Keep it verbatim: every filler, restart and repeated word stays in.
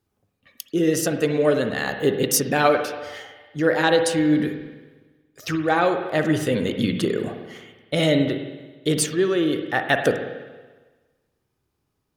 is something more than that. It, it's about your attitude throughout everything that you do. And it's really at the